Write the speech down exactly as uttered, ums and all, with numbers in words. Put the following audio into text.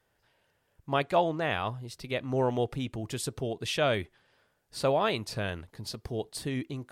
My goal now is to get more and more people to support the show, so I in turn can support two incredible